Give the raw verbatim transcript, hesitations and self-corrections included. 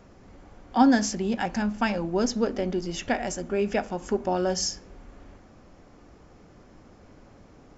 honestly I can't find a worse word than to describe as a graveyard for footballers